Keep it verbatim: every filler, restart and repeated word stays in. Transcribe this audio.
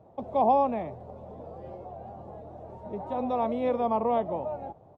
Cojones, echando la mierda a Marruecos.